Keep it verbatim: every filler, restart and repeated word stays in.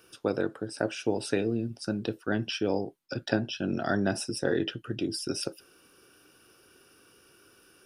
whether perceptual salience and differential attention are necessary to produce this effect.